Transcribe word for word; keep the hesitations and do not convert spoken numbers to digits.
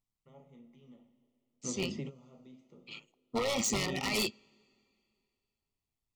Argentina. No sé si Sí, los has visto. puede ser. Y Hay,